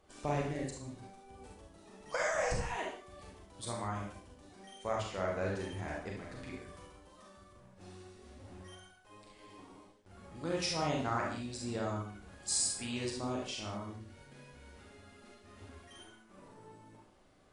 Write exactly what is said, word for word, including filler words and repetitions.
Five minutes going. Where is it? It was on my flash drive that I didn't have in my computer. I'm gonna try and not use the um, speed as much. Um,